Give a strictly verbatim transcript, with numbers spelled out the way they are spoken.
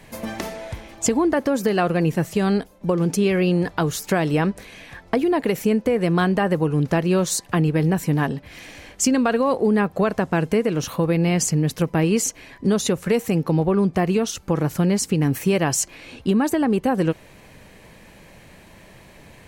Según datos de la organización Volunteering Australia, hay una creciente demanda de voluntarios a nivel nacional. Sin embargo, una cuarta parte de los jóvenes en nuestro país no se ofrecen como voluntarios por razones financieras y más de la mitad de los